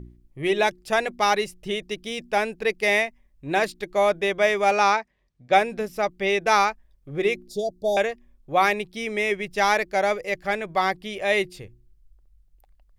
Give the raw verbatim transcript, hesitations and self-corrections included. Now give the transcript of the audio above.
विलक्षण पारिस्थितिकी तन्त्रकेँ नष्ट कऽ देबयवला गन्धसफेदा वृक्षपर वानिकीमे विचार करब एखन बाँकी अछि।